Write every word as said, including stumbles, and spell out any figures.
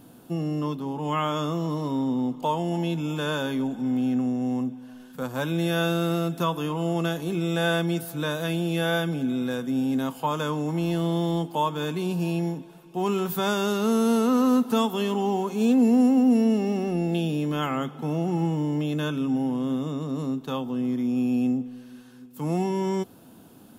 النذر عن قوم لا يؤمنون فهل ينتظرون إلا مثل أيام الذين خلوا من قبلهم قل فانتظروا إني معكم من المنتظرين ثم